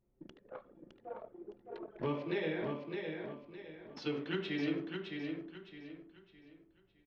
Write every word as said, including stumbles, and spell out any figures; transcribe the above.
Вовне, вовне, вовне. Це включені, включені, включені, включені.